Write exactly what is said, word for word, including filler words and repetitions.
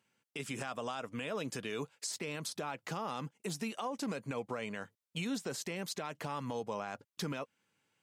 If you have a lot of mailing to do, Stamps dot com is the ultimate no-brainer. Use the Stamps dot com mobile app to mail...